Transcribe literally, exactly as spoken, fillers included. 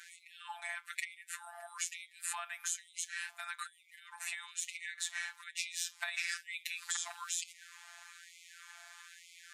Long advocated for a more stable funding source than the current motor fuels tax, which is a shrinking source.